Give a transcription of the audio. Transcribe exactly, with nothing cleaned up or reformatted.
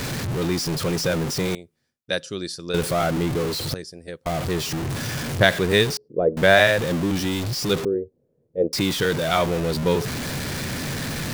released in twenty seventeen, that truly solidified Migos' place in hip-hop history. Packed with hits like Bad and Bougie, Slippery, and T-Shirt, the album was both